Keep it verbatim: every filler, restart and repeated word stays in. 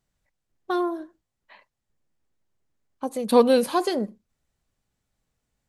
아, 사진, 저는 사진